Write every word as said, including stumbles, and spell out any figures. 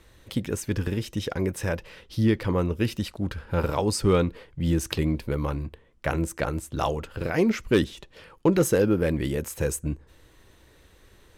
Das wird richtig angezerrt. Hier kann man richtig gut heraushören, wie es klingt, wenn man ganz, ganz laut reinspricht. Und dasselbe werden wir jetzt testen.